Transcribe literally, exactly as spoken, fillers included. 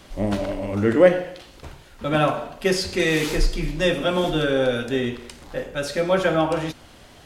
on, on le jouait. Non, mais alors, qu'est-ce, que, qu'est-ce qui venait vraiment de... de parce que moi, j'avais enregistré